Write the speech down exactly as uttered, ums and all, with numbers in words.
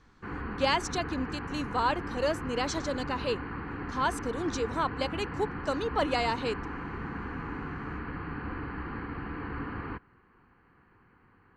गॅसच्या किमतीतली वाढ खरंच निराशाजनक आहे, खास करून जेव्हा आपल्याकडे खूप कमी पर्याय आहेत.